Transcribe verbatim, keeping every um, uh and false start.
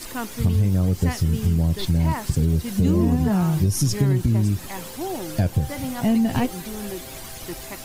Company come hang out with us and, and watch now. So with to do the this is going to be epic. And I.